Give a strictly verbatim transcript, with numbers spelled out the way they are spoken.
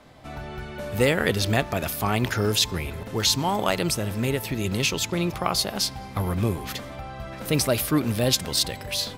There, it is met by the fine curve screen, where small items that have made it through the initial screening process are removed. Things like fruit and vegetable stickers,